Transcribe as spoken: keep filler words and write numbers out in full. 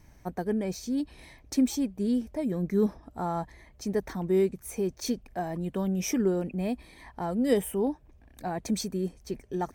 Taganashi Timshi di ta yongyu jinda thangbe che chik ni don ni shulo ne ngösu Timshi di chik lak